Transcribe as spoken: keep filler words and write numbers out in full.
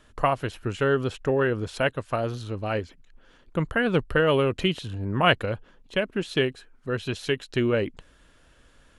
Prophets preserve the story of the sacrifices of Isaac. Compare the parallel teachings in Micah chapter six, verses six to eight.